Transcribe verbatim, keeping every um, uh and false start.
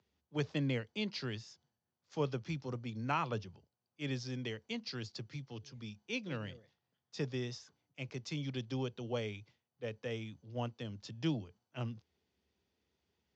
within their interests for the people to be knowledgeable. It is in their interest to people to be ignorant, ignorant to this and continue to do it the way that they want them to do it. Um,